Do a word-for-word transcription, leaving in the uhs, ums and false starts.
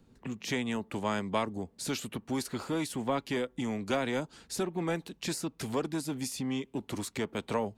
изключение от това ембарго. Същото поискаха и Словакия и Унгария с аргумент, че са твърде зависими от руския петрол.